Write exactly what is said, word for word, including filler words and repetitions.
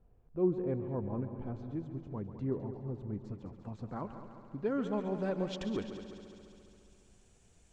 Those enharmonic passages which my dear uncle has made such a fuss about, there is not all that much to it.